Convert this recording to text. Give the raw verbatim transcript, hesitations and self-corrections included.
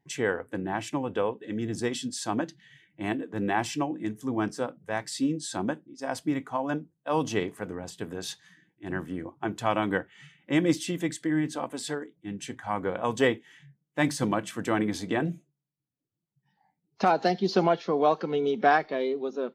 chair of the National Adult Immunization Summit and the National Influenza Vaccine Summit. He's asked me to call him L J for the rest of this interview. I'm Todd Unger, A M A's Chief Experience Officer in Chicago. L J, thanks so much for joining us again. Todd, thank you so much for welcoming me back. I, it was a